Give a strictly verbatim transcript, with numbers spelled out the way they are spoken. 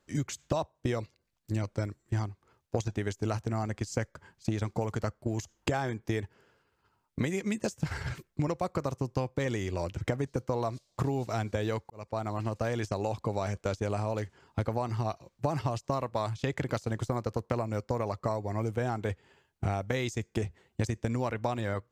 yksi tappio, joten ihan positiivisesti lähtenyt ainakin se season kolmekymmentäkuusi käyntiin. Mites, mun on pakko tarttua tuohon peli-iloon. Kävitte tuolla Groove N T:n joukkueella painamassa noita Elisan lohkovaihetta ja siellähän oli aika vanhaa, vanhaa starpaa. Shakerin kanssa, niin kuin sanoit, että olet pelannut jo todella kauan. Oli Veandi, äh, Basicki ja sitten nuori Banjo,